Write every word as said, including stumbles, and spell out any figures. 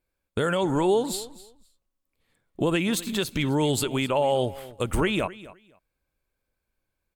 There are no rules? Well, they used to just be rules that we'd all agree on.